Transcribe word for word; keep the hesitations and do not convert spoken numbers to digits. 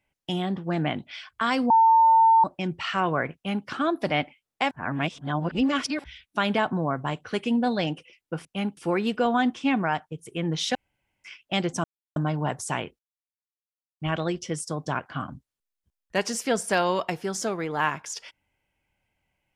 and women. I want to feel empowered and confident. Empower right now. What we master. Find out more by clicking the link. And before you go on camera, it's in the show and it's on my website, natalie tisdall dot com. That just feels so, I feel so relaxed.